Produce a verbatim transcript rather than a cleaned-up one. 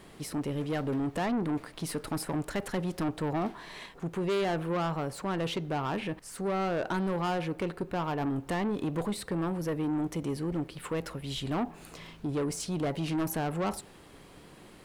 qui sont des rivières de montagne, donc qui se transforment très très vite en torrents. Vous pouvez avoir soit un lâcher de barrage, soit un orage quelque part à la montagne, et brusquement vous avez une montée des eaux, donc il faut être vigilant. Il y a aussi la vigilance à avoir